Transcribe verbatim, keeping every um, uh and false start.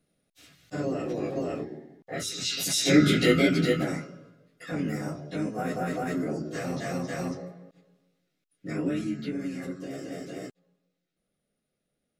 Hello, hello, hello. I scared you, didn't, didn't I? Come now, don't lie, lie, lie, roll, down, down, down. Now what are you doing out there?